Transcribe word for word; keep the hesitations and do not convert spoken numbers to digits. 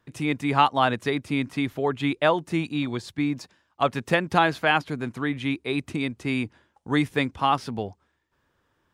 A T and T hotline. It's A T and T four G L T E with speeds up to ten times faster than three G. A T and T, rethink possible.